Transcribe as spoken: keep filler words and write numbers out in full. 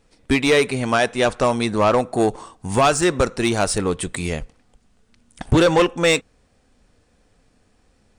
PTI के हिमायत याफ्ता उम्मीदवारों को वाज़ेह बरतरी हासिल हो चुकी है। पूरे मुल्क में